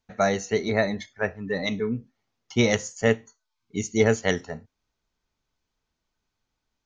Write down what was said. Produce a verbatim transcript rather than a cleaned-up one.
Weise eher entsprechende Endung "tsz" ist eher selten.